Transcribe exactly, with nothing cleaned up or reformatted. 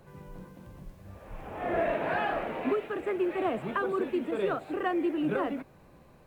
vuit per cent d'interès, amortització, rendibilitat.